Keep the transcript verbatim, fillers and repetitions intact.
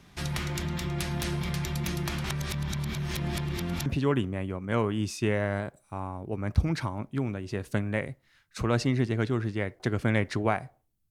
啤酒里面有没有一些啊、呃、我们通常用的一些分类？除了新世界和旧世界这个分类之外，